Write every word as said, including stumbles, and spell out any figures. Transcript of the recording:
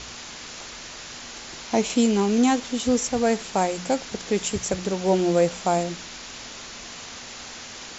афина у меня отключился wi fi как подключиться к другому вай фаю